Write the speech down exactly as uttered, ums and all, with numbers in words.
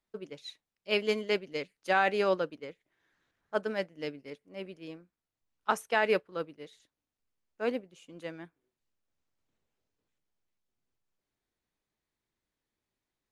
Olabilir. Evlenilebilir, cariye olabilir, hadım edilebilir, ne bileyim, asker yapılabilir. Böyle bir düşünce mi?